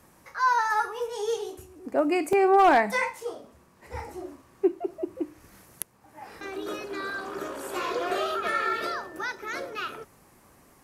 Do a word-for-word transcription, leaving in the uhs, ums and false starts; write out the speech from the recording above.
Oh, we need... Go get two more. thirteen. thirteen. How do you know?